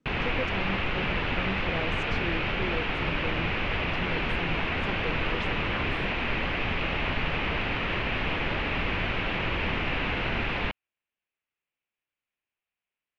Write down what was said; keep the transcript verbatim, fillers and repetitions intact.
Take your time with your own kiddos to create something, to make some, something for someone else.